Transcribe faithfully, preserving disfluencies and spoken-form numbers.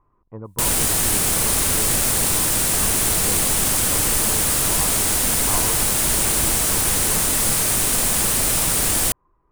and above the